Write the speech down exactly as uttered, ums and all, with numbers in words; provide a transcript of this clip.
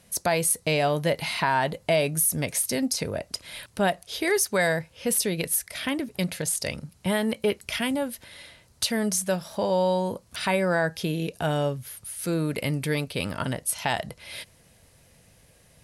spice ale that had eggs mixed into it. But here's where history gets kind of interesting, and it kind of turns the whole hierarchy of food and drinking on its head.